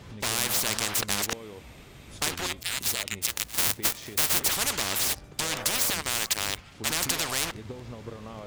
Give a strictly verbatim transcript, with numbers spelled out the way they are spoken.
five seconds ago. five point five seconds. That's a ton of buffs for a decent amount of time. Left to the ring.